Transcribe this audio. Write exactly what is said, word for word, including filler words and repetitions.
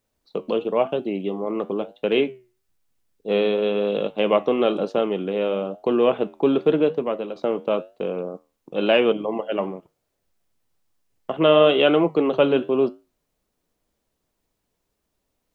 ستاشر واحد يجمعوا لنا كل واحد فريق. آه، هيبعتوا لنا الأسامي اللي هي كل واحد، كل فرقة تبعت الأسامي بتاعت آه، اللعيبة اللي هم هيلعبوا معاهم. احنا يعني ممكن نخلي الفلوس